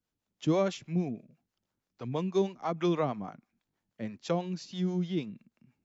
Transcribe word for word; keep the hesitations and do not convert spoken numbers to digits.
Joash Moo Temenggong Abdul Rahman and Chong Siew Ying.